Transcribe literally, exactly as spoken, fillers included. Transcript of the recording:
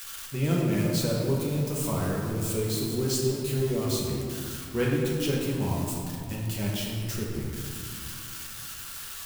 The young man sat looking at the fire with a face of whistling curiosity, ready to check him off and catch him tripping.